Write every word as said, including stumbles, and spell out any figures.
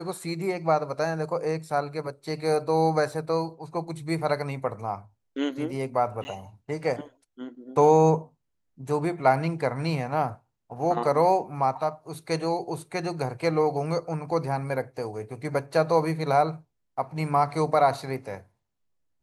देखो सीधी एक बात बताएं, देखो एक साल के बच्चे के तो वैसे तो उसको कुछ भी फर्क नहीं पड़ना। हम्म हम्म सीधी एक बात बताएं, ठीक है। हम्म हम्म, तो जो भी प्लानिंग करनी है ना, वो हाँ करो। माता उसके जो उसके जो घर के लोग होंगे उनको ध्यान में रखते हुए, क्योंकि बच्चा तो अभी फिलहाल अपनी माँ के ऊपर आश्रित है।